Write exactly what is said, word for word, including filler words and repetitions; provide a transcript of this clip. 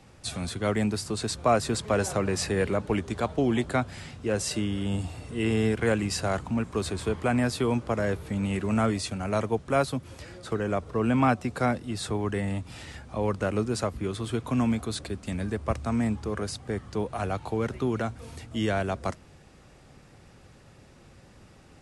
Sigue abriendo estos espacios para establecer la política pública y así eh, realizar como el proceso de planeación para definir una visión a largo plazo sobre la problemática y sobre abordar los desafíos socioeconómicos que tiene el departamento respecto a la cobertura y a la participación